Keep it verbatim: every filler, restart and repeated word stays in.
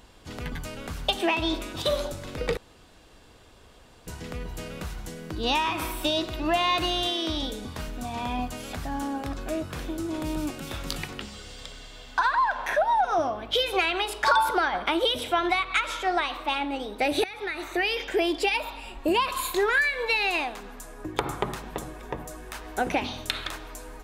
It's ready. Yes, it's ready. Let's go open it. Oh, cool. His name is Cosmo, and he's from the Astrolife family. So here's my three creatures. Let's slime them. Okay.